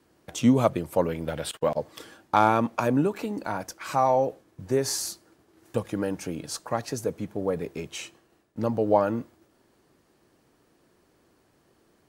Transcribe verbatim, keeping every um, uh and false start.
You have been following that as well. Um, I'm looking at how this documentary scratches the people where they itch. Number one,